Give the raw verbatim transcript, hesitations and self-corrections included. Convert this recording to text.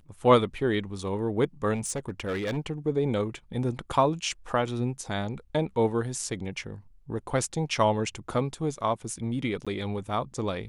Before the period was over, Whitburn's secretary entered with a note in the college president's hand and over his signature, requesting Chalmers to come to his office immediately and without delay.